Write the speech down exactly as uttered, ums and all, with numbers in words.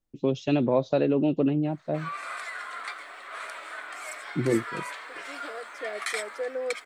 Question है, बहुत सारे लोगों को नहीं आता है। बिल्कुल। अच्छा अच्छा, चलो